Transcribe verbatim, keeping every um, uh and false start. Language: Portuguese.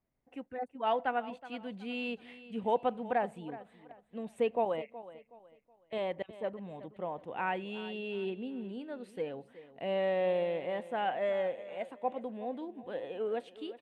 que o pessoal tava vestido de, de roupa do Brasil. Não sei qual é. É, deve ser a do mundo, pronto. Aí, menina do céu, é, essa, é, essa Copa do Mundo, é, eu acho que